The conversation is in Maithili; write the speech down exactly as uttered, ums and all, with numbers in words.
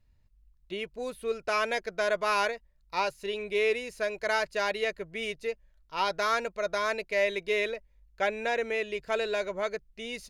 टीपू सुल्तानक दरबार आ शृङ्गेरी शङ्कराचार्यक बीच आदान प्रदान कयल गेल कन्नड़मे लिखल लगभग तीस